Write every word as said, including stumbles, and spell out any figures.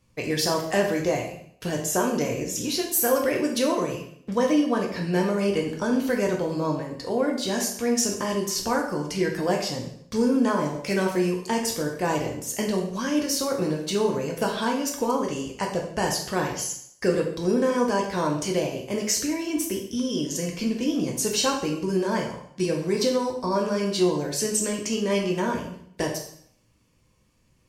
yourself every day, but some days you should celebrate with jewelry. Whether you want to commemorate an unforgettable moment or just bring some added sparkle to your collection, Blue Nile can offer you expert guidance and a wide assortment of jewelry of the highest quality at the best price. Go to Blue Nile dot com today and experience the ease and convenience of shopping Blue Nile, the original online jeweler since nineteen ninety-nine. That's